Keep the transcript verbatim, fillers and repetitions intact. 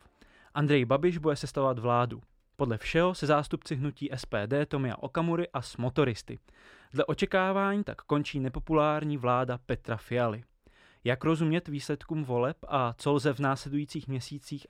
Andrej Babiš bude sestavovat vládu. Podle všeho se zástupci hnutí S P D Tomia Okamury a s motoristy. Dle očekávání tak končí nepopulární vláda Petra Fialy. Jak rozumět výsledkům voleb a co lze v následujících měsících